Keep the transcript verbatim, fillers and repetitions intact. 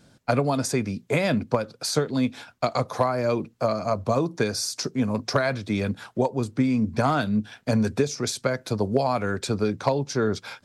I don't want to say the end, but certainly a, a cry out uh, about this, tr- you know, tragedy and what was being done and the disrespect to the water, to the cultures,